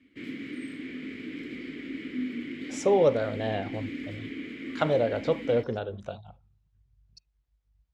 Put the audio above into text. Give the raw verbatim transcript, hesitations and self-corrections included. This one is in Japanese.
そうだよね、本当に。カメラがちょっと良くなるみたいな。